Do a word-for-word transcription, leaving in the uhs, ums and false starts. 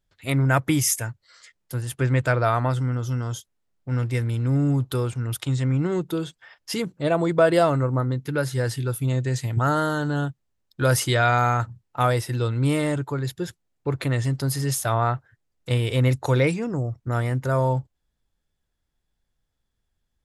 en una pista. Entonces, pues me tardaba más o menos unos, unos diez minutos, unos quince minutos. Sí, era muy variado. Normalmente lo hacía así los fines de semana, lo hacía a veces los miércoles, pues porque en ese entonces estaba eh, en el colegio, no, no había entrado.